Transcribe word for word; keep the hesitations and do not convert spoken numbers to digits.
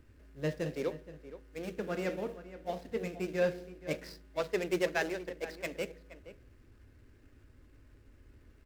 less than zero. We need to worry about positive integers x, positive integer values that x can take.